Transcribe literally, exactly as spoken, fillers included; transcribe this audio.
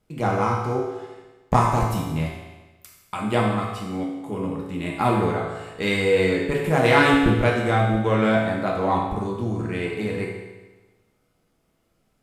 regalato patatine. Andiamo un attimo con ordine. Allora, eh, per creare hype in pratica Google è andato a produrre e